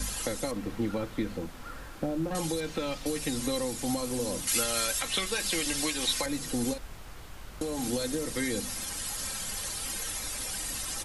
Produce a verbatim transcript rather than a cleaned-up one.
аккаунтов не подписан. Нам бы это очень здорово помогло. Обсуждать сегодня будем с политиком Владимиром. Владимир, привет.